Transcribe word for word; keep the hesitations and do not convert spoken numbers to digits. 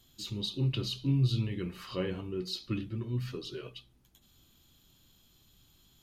und des unsinnigen Freihandels blieben unversehrt.